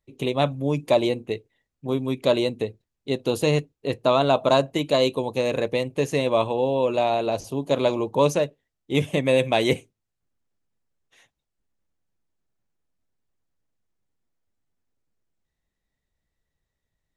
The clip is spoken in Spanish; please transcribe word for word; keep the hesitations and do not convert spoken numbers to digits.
El clima es muy caliente, muy, muy caliente. Y entonces est- estaba en la práctica y como que de repente se me bajó la, la azúcar, la glucosa y me, me desmayé.